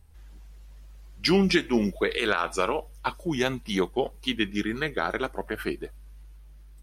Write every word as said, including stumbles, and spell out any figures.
Giunge dunque Elazaro, a cui Antioco chiede di rinnegare la propria fede.